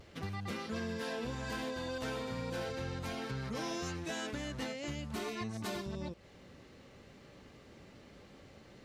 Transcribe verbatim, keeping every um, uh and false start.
nunca me dejes.